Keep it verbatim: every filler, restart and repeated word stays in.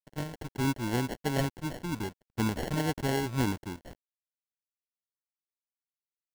into whence the light proceeded from the planetary hermitage.